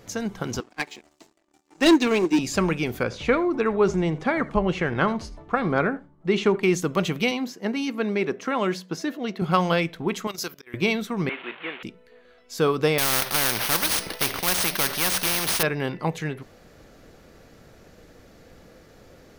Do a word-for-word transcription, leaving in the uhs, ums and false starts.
and tons of action. Then during the Summer Game Fest show, there was an entire publisher announced, Prime Matter. They showcased a bunch of games, and they even made a trailer specifically to highlight which ones of their games were made with Unity. So they are Iron Harvest, a classic R T S game set in an alternate